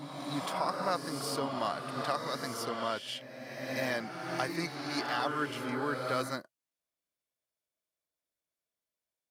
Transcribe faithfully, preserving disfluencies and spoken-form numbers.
you talk about things so much. We talk about things so much, and I think the average viewer doesn't